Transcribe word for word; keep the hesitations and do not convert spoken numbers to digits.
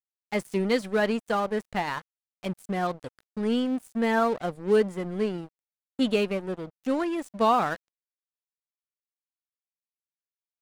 As soon as Ruddy saw this path and smelled the clean smell of woods and leaves, he gave a little joyous bark.